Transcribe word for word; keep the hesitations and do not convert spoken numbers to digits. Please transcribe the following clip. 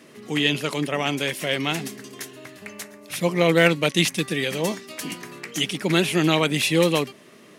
oients de Contrabanda F M. Soc l'Albert Batista Triador i aquí comença una nova edició del